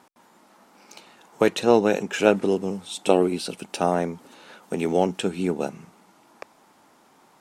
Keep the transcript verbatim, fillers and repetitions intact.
They tell their incredible stories of a time when you want to hear them.